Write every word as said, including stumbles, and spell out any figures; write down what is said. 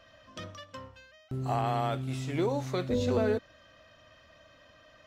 А Киселев – это человек.